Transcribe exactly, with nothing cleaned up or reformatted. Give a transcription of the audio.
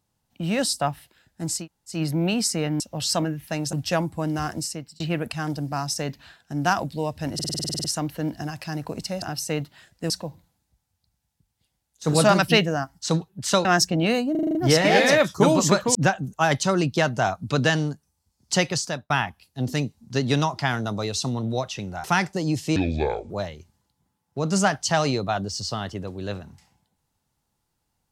your stuff and see, sees me saying, or some of the things, I'll jump on that and say, did you hear what Camden Bass said? And that'll blow up into something and I can't go to test. I've said, let's go. So, what so I'm afraid you, of that. So, so I'm asking you. You're not yeah, yeah, of course. No, but, but of course. That, I totally get that. But then take a step back and think that you're not Karen Dunbar, you're someone watching that. The fact that you feel that way, what does that tell you about the society that we live in?